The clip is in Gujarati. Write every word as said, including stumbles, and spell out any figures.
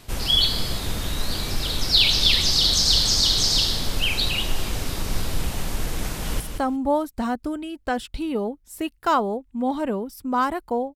સ્તંભો, ધાતુની તષ્ઠીઓ, સિક્કાઓ, મહોરો, સ્મારકો